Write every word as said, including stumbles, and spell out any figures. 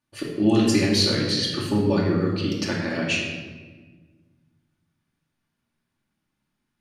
For all exam sites is performed by Hiroki Takahashi.